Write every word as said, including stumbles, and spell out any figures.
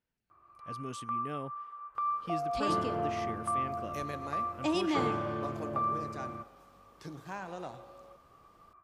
As most of you know, he is the president of the Cher fan club. Amen ไหม Amen บางคนบอกว่าอาจารย์ถึงห้าแล้วเหรอ